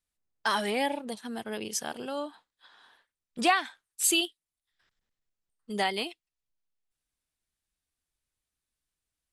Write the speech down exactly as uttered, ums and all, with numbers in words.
A ver, déjame revisarlo. Ya, sí, dale.